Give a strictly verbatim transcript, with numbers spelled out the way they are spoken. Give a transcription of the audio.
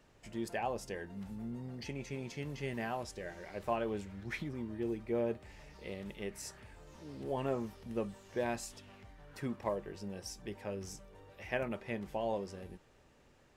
introduced Alistair. Chinny Chinny Chin Chin Alistair. I thought it was really, really good, and it's one of the best two-parters in this because Head on a Pin follows it.